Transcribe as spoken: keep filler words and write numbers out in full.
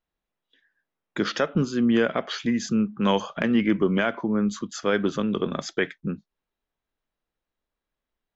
Gestatten Sie mir abschließend noch einige Bemerkungen zu zwei besonderen Aspekten.